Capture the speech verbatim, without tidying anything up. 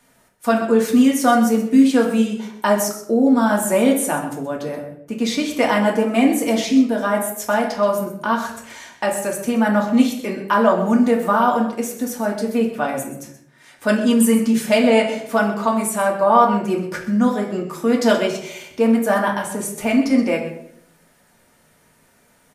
Von Ulf Nilsson sind Bücher wie »Als Oma seltsam wurde«. Die Geschichte einer Demenz erschien bereits zweitausendacht, als das Thema noch nicht in aller Munde war und ist bis heute wegweisend. Von ihm sind die Fälle von Kommissar Gordon, dem knurrigen Kröterich, der mit seiner Assistentin, der